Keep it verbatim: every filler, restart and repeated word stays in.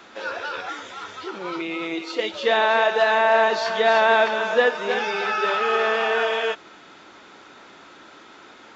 می چکد اشکم ز دیده